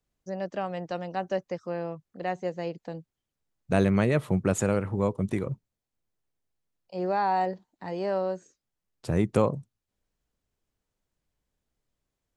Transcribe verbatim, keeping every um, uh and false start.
en otro momento. Me encantó este juego. Gracias, Ayrton. Dale, Maya, fue un placer haber jugado contigo. Igual, adiós. Chaito.